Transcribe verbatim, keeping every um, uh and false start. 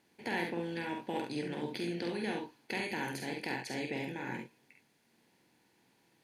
大埔亞博賢路見到有雞蛋仔格仔餅賣